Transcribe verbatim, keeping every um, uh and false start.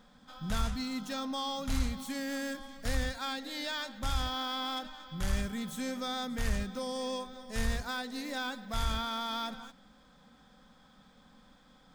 نبی جمالی تو ای علی اکبر میری تو و میدو ای علی اکبر